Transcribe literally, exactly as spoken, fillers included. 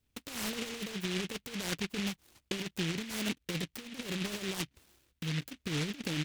ആളുകളുടെ ജീവിതത്തെ ബാധിക്കുന്ന ഒരു തീരുമാനം എടുക്കേണ്ടി വരുമ്പോഴെല്ലാം എനിക്ക് പേടി തോന്നും.